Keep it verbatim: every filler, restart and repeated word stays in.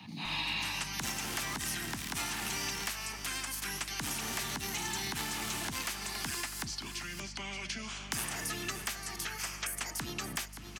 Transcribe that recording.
Still dream about you.